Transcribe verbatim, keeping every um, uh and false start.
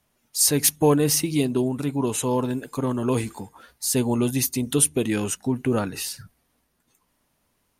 Se expone siguiendo un riguroso orden cronológico, según los distintos períodos culturales.